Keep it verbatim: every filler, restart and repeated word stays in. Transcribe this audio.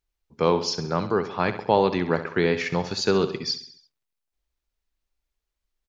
boasts a number of high-quality recreational facilities.